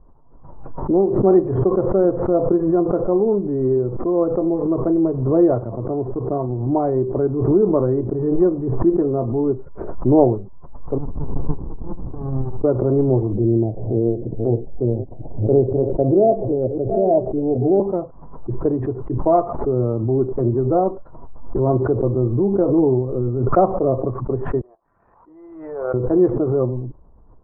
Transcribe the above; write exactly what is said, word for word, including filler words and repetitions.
Ну, смотрите, что касается президента Колумбии, то это можно понимать двояко, потому что там в мае пройдут выборы, и президент действительно будет новый. Петро не может занимать второй срок подряд, хотя от его блока исторический пакт будет кандидат Иван Цепадес Дука, ну, Кастро, прошу прощения. И, конечно же,